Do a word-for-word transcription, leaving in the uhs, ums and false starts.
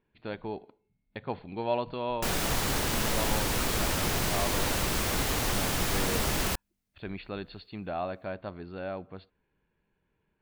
to jako, jako fungovalo to, přemýšleli, co s tím dál, jaká je ta vize a úplně